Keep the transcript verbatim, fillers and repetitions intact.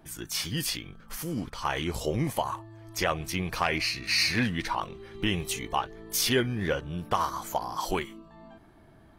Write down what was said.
子齐请赴台弘法，讲经开始十余场，并举办千人大法会。